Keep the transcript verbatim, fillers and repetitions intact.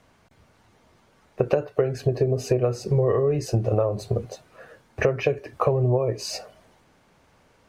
But that brings me to Mozilla's more recent announcement, Project Common Voice.